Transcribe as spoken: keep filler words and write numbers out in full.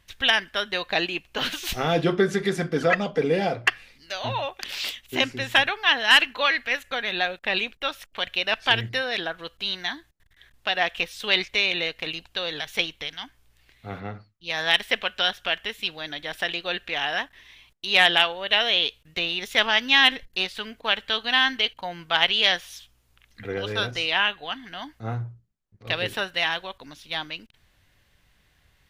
plantas de eucaliptos. Ah, yo pensé que se empezaron a pelear. No, sí, se sí, empezaron sí. a dar golpes con el eucalipto porque era parte sí. de la rutina para que suelte el eucalipto el aceite, ¿no? Ajá. Y a darse por todas partes y bueno, ya salí golpeada. Y a la hora de, de irse a bañar es un cuarto grande con varias Regaderas. cosas de agua, ¿no? Ah, okay. Cabezas de agua, como se llamen.